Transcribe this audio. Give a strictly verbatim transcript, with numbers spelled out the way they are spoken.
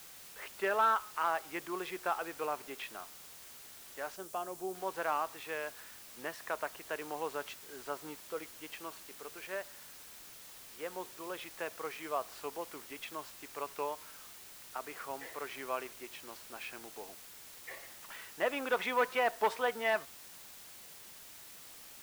chtěla a je důležitá, aby byla vděčná. Já jsem Pánu Bohu moc rád, že dneska taky tady mohlo zač- zaznít tolik vděčnosti, protože je moc důležité prožívat sobotu vděčnosti proto, abychom prožívali vděčnost našemu Bohu. Nevím, kdo v životě posledně